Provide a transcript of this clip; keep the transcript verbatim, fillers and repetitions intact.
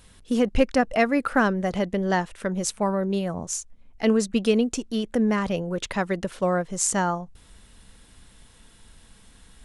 He had picked up every crumb that had been left from his former meals, and was beginning to eat the matting which covered the floor of his cell.